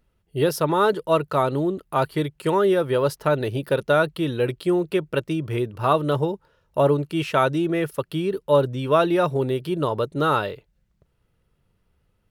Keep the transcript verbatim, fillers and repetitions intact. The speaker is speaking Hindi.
यह समाज और कानून, आखिर क्यों यह व्यवस्था नहीं करता, कि लड़कियों के प्रति भेदभाव न हो, और उनकी शादी में फ़कीर और दीवालिया होने की नौबत न आए